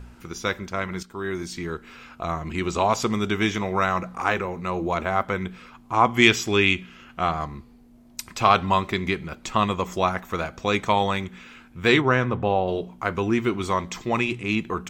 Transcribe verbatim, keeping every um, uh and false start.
for the second time in his career this year. Um, he was awesome in the divisional round. I don't know what happened. Obviously, um, Todd Monken getting a ton of the flack for that play calling. They ran the ball, I believe it was on twenty-eight or